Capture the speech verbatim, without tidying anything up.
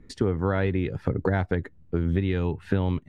to a variety of photographic, video, film,